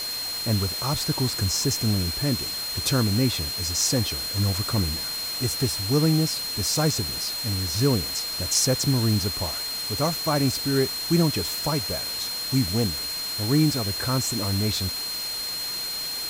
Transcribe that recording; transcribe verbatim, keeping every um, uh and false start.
And with obstacles consistently impending, determination is essential in overcoming them. It's this willingness, decisiveness, and resilience that sets Marines apart. With our fighting spirit, we don't just fight battles, we win them. Marines are the constant our nation